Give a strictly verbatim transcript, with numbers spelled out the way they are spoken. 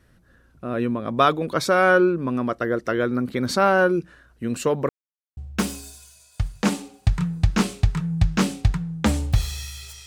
Uh, yung mga bagong kasal, mga matagal-tagal ng kinasal, yung sobra.